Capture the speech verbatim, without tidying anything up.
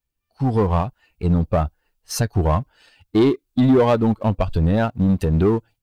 courera et non pas ça courra. Et il y aura donc en partenaire Nintendo,